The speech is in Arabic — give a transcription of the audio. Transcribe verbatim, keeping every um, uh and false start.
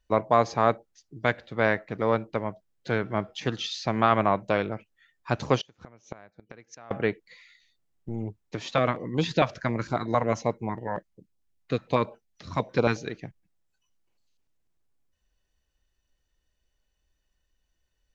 الأربع ساعات باك تو باك، اللي هو أنت ما بت... ما بتشيلش السماعة من على الدايلر، هتخش في خمس ساعات وأنت ليك ساعة بريك. مم. أنت مش هتعرف مش هتعرف تكمل خ... الأربع ساعات مرة، تط- خبط لزق كده.